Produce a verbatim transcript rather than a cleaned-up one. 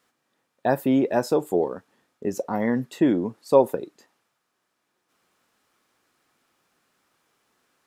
F e S O four is iron two sulfate.